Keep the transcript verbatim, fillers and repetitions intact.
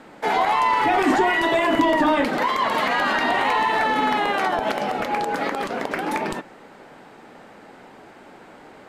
Kevin's joining the band full time.